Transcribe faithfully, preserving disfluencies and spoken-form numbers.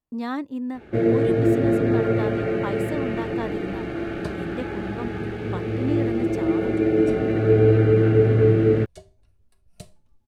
ഞാൻ ഇന്ന് ഒരു ബിസിനസ്സും നടത്താതെ പൈസ ഉണ്ടാക്കാതിരുന്നാൽ എന്റെ കുടുംബം പട്ടിണി കിടന്ന് ചാവും.